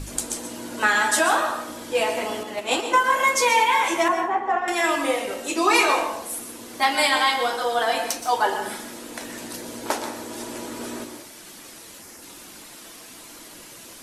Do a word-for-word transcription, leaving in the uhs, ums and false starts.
Macho, llegaste con tremenda borrachera y te vas a pasar toda la mañana durmiendo. ¿Y tu hijo? Está en medio de la calle jugando bola, ¿viste? O calma.